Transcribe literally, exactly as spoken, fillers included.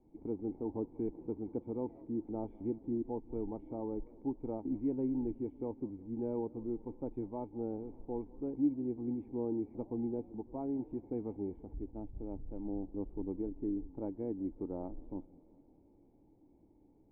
Prezydent uchodźcy, prezydent Kaczorowski, nasz wielki poseł, marszałek Putra i wiele innych jeszcze osób zginęło. To były postacie ważne w Polsce. Nigdy nie powinniśmy o nich zapominać, bo pamięć jest najważniejsza. piętnaście lat temu doszło do wielkiej tragedii, która